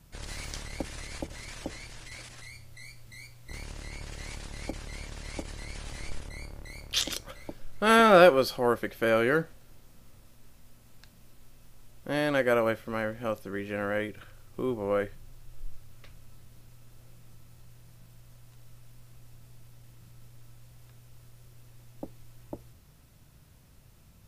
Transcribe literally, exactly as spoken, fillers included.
Ah, that was horrific failure. And I gotta wait for my health to regenerate. Oh boy.